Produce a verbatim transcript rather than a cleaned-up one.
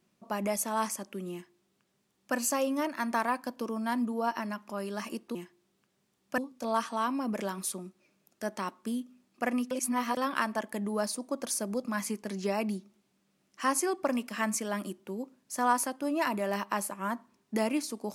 pada salah satunya. Persaingan antara keturunan dua anak Qoilah itu telah lama berlangsung, tetapi pernikahan silang antar kedua suku tersebut masih terjadi. Hasil pernikahan silang itu salah satunya adalah As'ad dari suku